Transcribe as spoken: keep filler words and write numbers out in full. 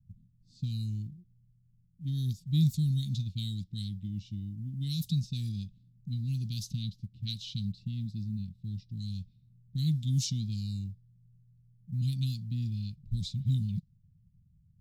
So you're being thrown right into the fire with Brad Gushue. We often say that you know, one of the best times to catch some teams is in that first draw. Brad Gushue, though, might not be that person who you want to